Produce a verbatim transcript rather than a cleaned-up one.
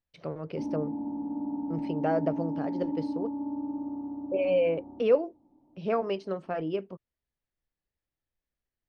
Acho que é uma questão, enfim, da, da vontade da pessoa. É, eu realmente não faria, porque